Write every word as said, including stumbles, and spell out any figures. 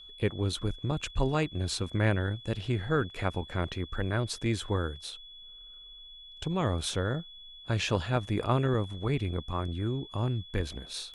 It was with much politeness of manner that he heard Cavalcanti pronounce these words. "Tomorrow, sir, I shall have the honor of waiting upon you on business."